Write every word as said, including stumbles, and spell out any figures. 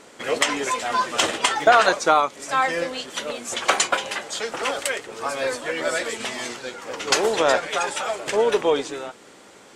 Ciao, ciao. Start of the week means super. All the boys are there.